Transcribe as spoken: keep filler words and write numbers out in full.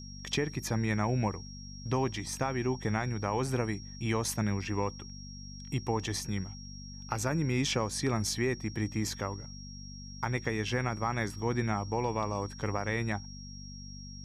Kćerkica mi je na umoru. Dođi, stavi ruke na nju da ozdravi i ostane u životu. I pođe s njima. A za njim je išao silan svijet i pritiskao ga. A neka je žena dvanaest godina bolovala od krvarenja